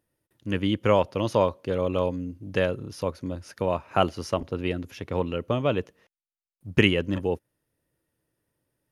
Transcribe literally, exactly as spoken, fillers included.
när vi pratar om saker eller om det saker som ska vara hälsosamt, att vi ändå försöker hålla det på en väldigt bred nivå.